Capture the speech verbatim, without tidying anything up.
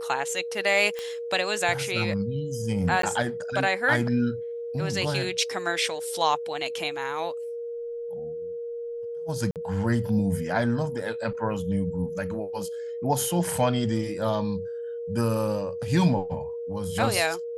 Classic today, but it was actually That's amazing. As, I, I, but I heard I, I, it was oh, a huge commercial flop when it came out. Oh, that was a great movie. I love the Emperor's New Groove. Like it was, it was so funny. The um, the humor was just. Oh yeah.